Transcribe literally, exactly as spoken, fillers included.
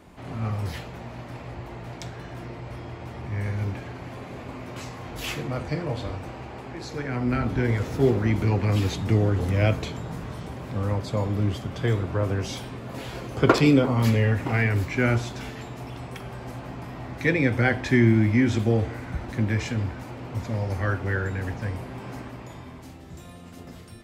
Um, and get my panels on. Obviously, I'm not doing a full rebuild on this door yet, or else I'll lose the Taylor Brothers patina on there. I am just getting it back to usable condition with all the hardware and everything.